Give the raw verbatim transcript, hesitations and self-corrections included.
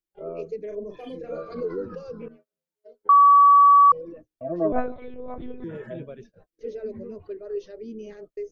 Uh, sí, pero como estamos trabajando juntos, no, no, no. Sí, ya lo conozco, el barrio ya vine antes.